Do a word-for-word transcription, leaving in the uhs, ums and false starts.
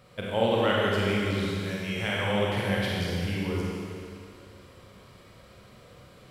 had all the records, and he was, and he had all the connections, and he was